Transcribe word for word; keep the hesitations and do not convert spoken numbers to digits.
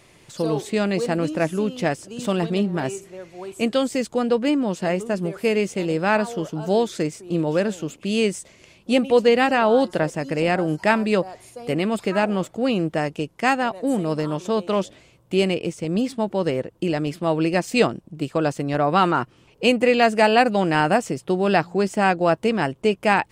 soluciones a nuestras luchas son las mismas. Entonces, cuando vemos a estas mujeres elevar sus voces y mover sus pies y empoderar a otras a crear un cambio, tenemos que darnos cuenta que cada uno de nosotros tiene ese mismo poder y la misma obligación, dijo la señora Obama. Entre las galardonadas estuvo la jueza guatemalteca